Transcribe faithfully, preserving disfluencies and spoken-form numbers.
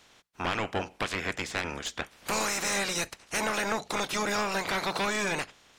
Manu pumppasi heti sängystä. Voi veljet, en ole nukkunut juuri ollenkaan koko yönä.